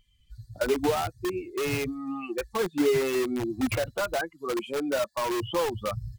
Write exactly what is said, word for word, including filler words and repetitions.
adeguati, e, e poi si è incartata anche con la vicenda Paolo Sousa,